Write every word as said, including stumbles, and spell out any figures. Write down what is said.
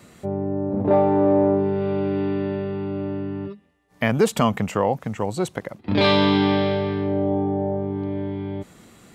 And this tone control controls this pickup.